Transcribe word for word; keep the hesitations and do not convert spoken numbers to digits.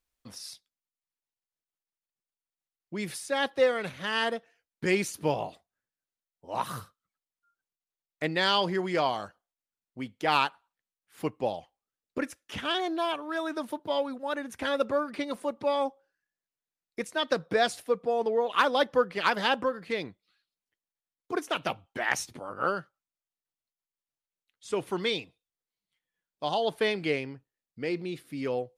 We've sat there and had baseball. Ugh. And now here we are. We got football. But it's kind of not really the football we wanted. It's kind of the Burger King of football. It's not the best football in the world. I like Burger King. I've had Burger King. But it's not the best burger. So for me, the Hall of Fame game made me feel